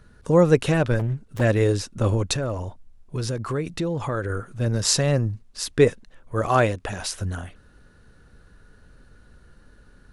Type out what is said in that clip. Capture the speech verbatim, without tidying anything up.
The floor of the cabin, that is, the hotel, was a great deal harder than the sand spit where I had passed the night.